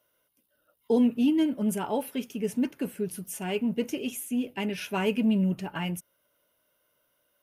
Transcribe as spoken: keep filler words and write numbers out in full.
Um Ihnen unser aufrichtiges Mitgefühl zu zeigen, bitte ich Sie, eine Schweigeminute einzulegen.